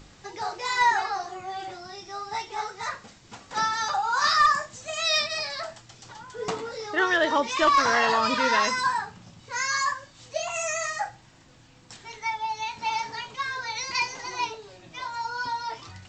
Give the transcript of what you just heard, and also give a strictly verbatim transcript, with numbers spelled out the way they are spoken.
Go, go! Wiggle, wiggle, wiggle, go! Oh, oh, they don't really hold still for very long, do they?